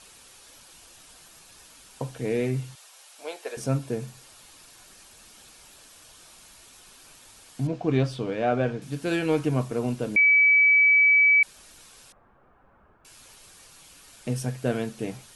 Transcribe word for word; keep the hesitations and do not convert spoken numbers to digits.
Ok, muy interesante. Muy curioso, eh. A ver, yo te doy una última pregunta. mi- Exactamente.